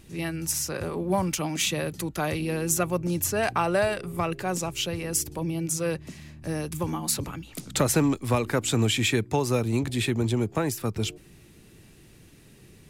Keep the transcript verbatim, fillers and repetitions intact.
Więc łączą się tutaj zawodnicy, ale walka zawsze jest pomiędzy dwoma osobami. Czasem walka przenosi się poza ring. Dzisiaj będziemy Państwa też